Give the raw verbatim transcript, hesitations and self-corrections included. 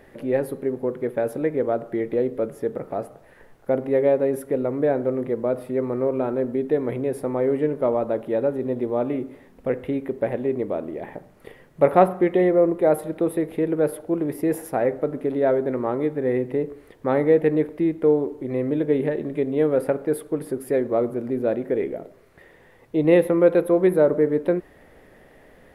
किया है। Supreme court के फैसले के बाद पीटीआई पद से बर्खास्त कर दिया गया था। इसके लंबे आंदोलन के बाद सीएम मनोहर लाल ने बीते महीने समायोजन का वादा किया था, जिन्हें दिवाली पर ठीक पहले निभा लिया है। बर्खास्त पीटीआई व उनके आश्रितों से खेल व स्कूल विशेष सहायक पद के लिए आवेदन मांगे रहे थे मांगे गए थे। नियुक्ति तो इन्हें मिल गई है। इनके नियम व शर्तें स्कूल शिक्षा विभाग जल्दी जारी करेगा। इन्हें संभवतः चौबीस हजार रुपये वेतन